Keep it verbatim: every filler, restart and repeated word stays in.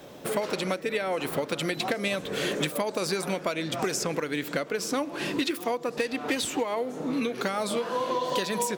Falta de material, de falta de medicamento, de falta às vezes no aparelho de pressão para verificar a pressão e de falta até de pessoal, no caso que a gente citou